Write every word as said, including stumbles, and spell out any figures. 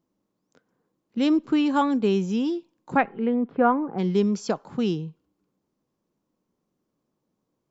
Lim Quee Hong Daisy, Quek Ling Kiong and Lim Seok Hui.